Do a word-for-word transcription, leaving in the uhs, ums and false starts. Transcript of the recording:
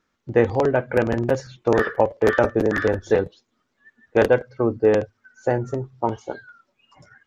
They hold a tremendous store of data within themselves, gathered through their sensing function.